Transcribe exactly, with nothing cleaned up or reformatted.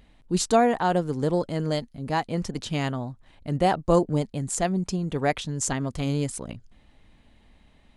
We started out of the little inlet and got into the channel, and that boat went in seventeen directions simultaneously.